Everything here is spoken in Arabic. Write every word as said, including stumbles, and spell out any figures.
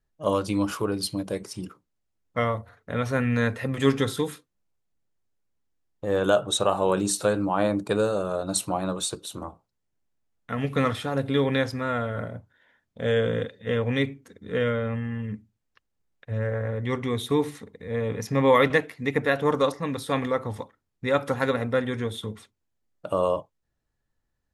اه دي مشهورة، دي سمعتها كتير. اه مثلا تحب جورج وسوف؟ آه لا بصراحة هو ليه ستايل معين كده، آه، ناس معينة بس بتسمعه. انا ممكن ارشح لك ليه اغنيه اسمها آه، آه، اغنيه آم، آه، جورج وسوف، آه، اسمها بوعدك. دي كانت بتاعت وردة اصلا، بس هو عامل لها كفر. دي اكتر حاجه بحبها لجورج وسوف. اه